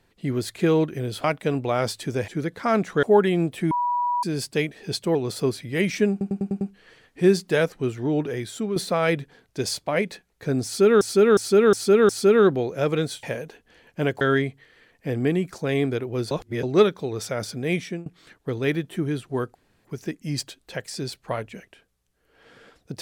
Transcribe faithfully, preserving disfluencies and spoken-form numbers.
He was killed in his shotgun blast to the to the contrary. According to the State Historical Association, his death was ruled a suicide despite consider, consider, consider, consider, considerable evidence had and a query, and many claim that it was a political assassination related to his work with the East Texas Project.